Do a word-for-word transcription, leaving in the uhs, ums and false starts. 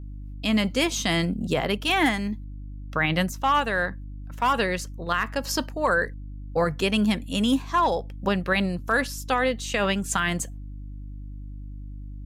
In addition, yet again, Brandon's father, father's lack of support or getting him any help when Brandon first started showing signs